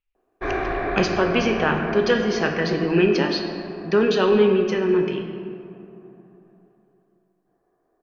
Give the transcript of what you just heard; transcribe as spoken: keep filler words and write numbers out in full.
Es pot visitar tots els dissabtes i diumenges d'onze a una i mitja del matí.